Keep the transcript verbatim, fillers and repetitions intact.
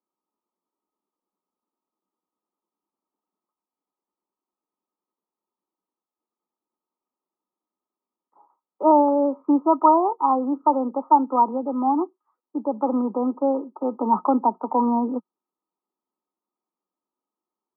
Eh, sí se puede, hay diferentes santuarios de monos y te permiten que, que tengas contacto con ellos.